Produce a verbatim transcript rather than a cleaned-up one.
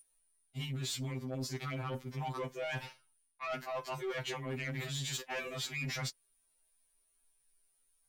he was one of the ones that kind of helped with the hookup there. And I thought they worked on the game because it's just endlessly interesting.